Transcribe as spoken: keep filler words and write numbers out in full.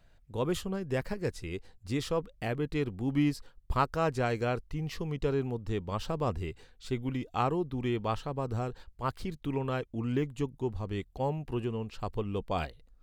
গবেষণায় দেখা গেছে, যে সব অ্যাবটের বুবিস ফাঁকা জায়গার তিনশো মিটারের মধ্যে বাসা বাঁধে, সেগুলি আরও দূরে বাসা বাঁধার পাখির তুলনায় উল্লেখযোগ্য ভাবে কম প্রজনন সাফল্য পায়।